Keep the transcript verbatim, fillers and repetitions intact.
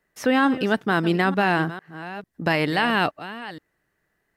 מסוים, אם את מאמינה באלה,